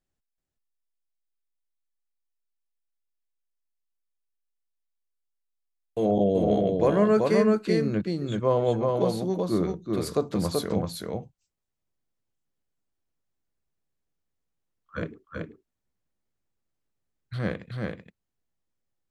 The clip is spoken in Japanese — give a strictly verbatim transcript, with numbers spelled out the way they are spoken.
おー、バナナバナナ検検品の基盤は僕はすごく助かってますよ。ますよ。はい、はい、はい、はい。